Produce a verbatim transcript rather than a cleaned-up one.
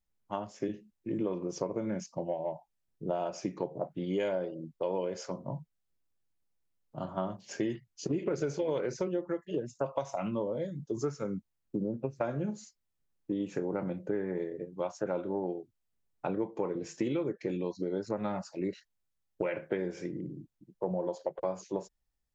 Ah, sí, y los desórdenes como la psicopatía y todo eso, ¿no? Ajá, sí, sí, pues eso, eso yo creo que ya está pasando, ¿eh? Entonces, en quinientos años, sí, seguramente va a ser algo, algo por el estilo de que los bebés van a salir fuertes y como los papás los